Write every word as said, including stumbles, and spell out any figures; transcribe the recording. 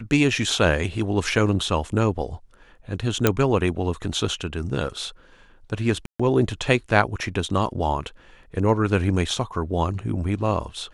Be as you say, he will have shown himself noble, and his nobility will have consisted in this, that he is willing to take that which he does not want, in order that he may succor one whom he loves.